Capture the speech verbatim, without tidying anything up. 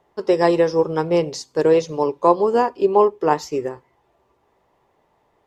No té gaires ornaments però és molt còmoda i molt plàcida.